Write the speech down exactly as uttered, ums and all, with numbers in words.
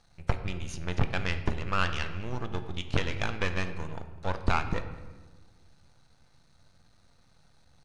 Mette quindi simmetricamente le mani al muro, dopodiché le gambe vengono portate